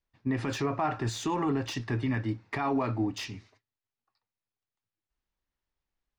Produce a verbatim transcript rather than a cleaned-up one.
Ne faceva parte solo la cittadina di Kawaguchi.